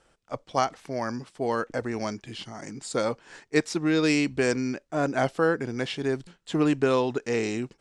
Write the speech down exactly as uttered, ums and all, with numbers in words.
a platform for everyone to shine. So it's really been an effort, an initiative to really build a